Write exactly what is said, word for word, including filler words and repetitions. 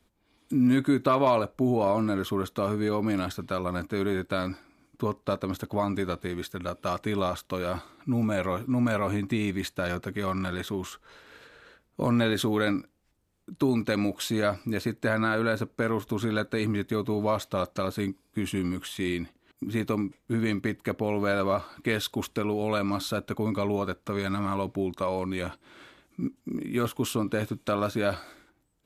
Nykytavalle puhua onnellisuudesta on hyvin ominaista tällainen, että yritetään tuottaa tämmöistä kvantitatiivista dataa, tilastoja, numero, numeroihin tiivistää jotakin onnellisuus, onnellisuuden tuntemuksia. Ja sittenhän nämä yleensä perustuu sille, että ihmiset joutuu vastaamaan tällaisiin kysymyksiin. Siitä on hyvin pitkä polveileva keskustelu olemassa, että kuinka luotettavia nämä lopulta on. Ja joskus on tehty tällaisia